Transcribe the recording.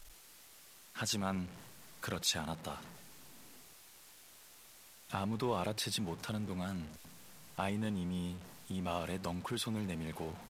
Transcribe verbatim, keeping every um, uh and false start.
하지만 그렇지 않았다. 아무도 알아채지 못하는 동안 아이는 이미 이 마을에 넝쿨 손을 내밀고